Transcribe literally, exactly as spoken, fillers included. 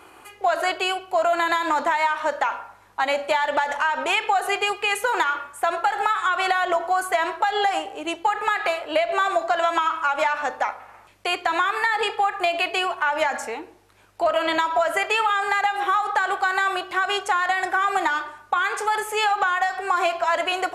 Positive કોરોનાના નોંધાયા હતા અને ત્યારબાદ આ બે પોઝિટિવ કેસોના સંપર્કમાં આવેલા લોકો સેમ્પલ લઈ રિપોર્ટ માટે લેબમાં મોકલવામાં આવ્યા હતા. તે તમામના રિપોર્ટ નેગેટિવ આવ્યા છે. કોરોનાના પોઝિટિવ આવનારા ભાવ તાલુકાના મીઠાવી ચારણ ગામના પાંચ વર્ષીય બાળક મહેક અરવિંદ